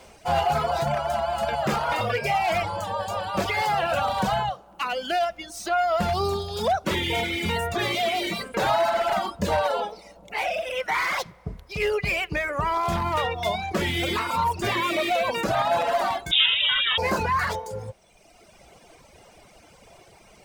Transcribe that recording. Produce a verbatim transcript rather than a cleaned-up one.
Oh, yeah. Girl, I love you so. Please, please, don't go. Baby, you did me wrong. Please, a long time ago.